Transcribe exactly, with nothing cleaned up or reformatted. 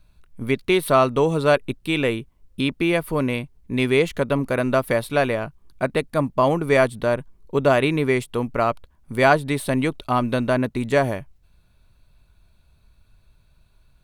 ਵਿੱਤੀ ਸਾਲ ਦੋ ਹਜ਼ਾਰ ਇੱਕੀ ਲਈ ਈ ਪੀ ਐੱਫ ਓ ਨੇ ਨਿਵੇਸ਼ ਖ਼ਤਮ ਕਰਨ ਦਾ ਫੈਸਲਾ ਲਿਆ ਅਤੇ ਕੰਪਾਊਂਡ ਵਿਆਜ ਦਰ ਉਧਾਰੀ ਨਿਵੇਸ਼ ਤੋਂ ਪ੍ਰਾਪਤ ਵਿਆਜ ਦੀ ਸੰਯੁਕਤ ਆਮਦਨ ਦਾ ਨਤੀਜਾ ਹੈ।